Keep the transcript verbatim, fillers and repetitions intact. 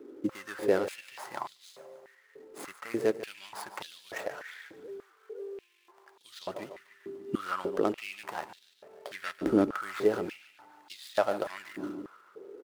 l'idée de faire cette séance. C'est exactement ce qu'elle recherche. Aujourd'hui, nous allons planter une graine qui va peu à peu germer et faire grandir.